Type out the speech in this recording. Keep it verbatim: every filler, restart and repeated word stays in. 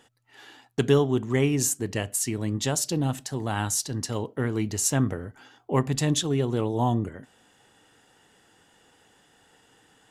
The bill would raise the debt ceiling just enough to last until early December, or potentially a little longer.